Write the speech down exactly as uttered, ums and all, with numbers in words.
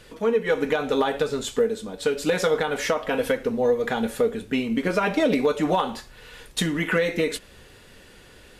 The point of view of the gun, the light doesn't spread as much. So it's less of a kind of shotgun effect and more of a kind of focused beam. Because ideally what you want to recreate the experience